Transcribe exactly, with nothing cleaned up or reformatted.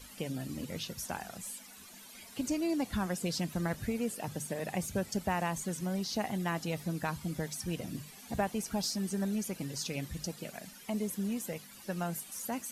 Gimlin leadership styles. Continuing the conversation from our previous episode, I spoke to badasses Melisha and Nadia from Gothenburg, Sweden, about these questions in the music industry in particular. And is music the most sex